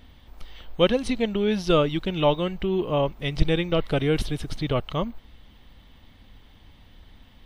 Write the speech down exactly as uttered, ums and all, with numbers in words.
What else you can do is uh, you can log on to uh, engineering dot careers three sixty dot com.